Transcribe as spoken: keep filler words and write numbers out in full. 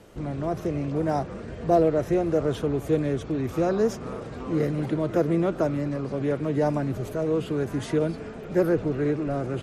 No, no hace ninguna valoración de resoluciones judiciales y, en último término, también el Gobierno ya ha manifestado su decisión de recurrir la resolución.